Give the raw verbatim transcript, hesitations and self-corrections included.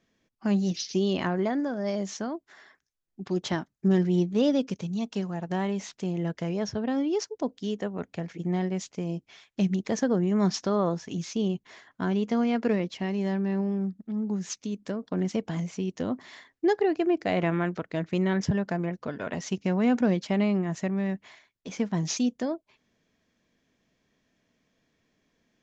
Oye, sí, hablando de eso, pucha, me olvidé de que tenía que guardar este lo que había sobrado y es un poquito porque al final este en mi casa comimos todos y sí, ahorita voy a aprovechar y darme un, un gustito con ese pancito. No creo que me caerá mal porque al final solo cambia el color, así que voy a aprovechar en hacerme ese pancito.